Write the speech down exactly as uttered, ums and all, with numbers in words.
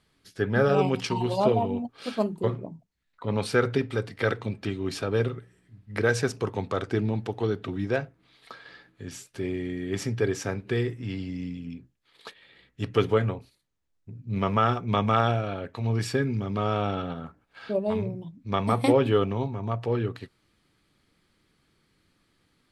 Este, me ha dado Me mucho agradó hablar gusto mucho con- contigo. conocerte y platicar contigo y saber, gracias por compartirme un poco de tu vida. Este, es interesante y, y pues bueno, mamá, mamá, ¿cómo dicen? Mamá, Solo hay mam- una. mamá pollo, ¿no? Mamá pollo, que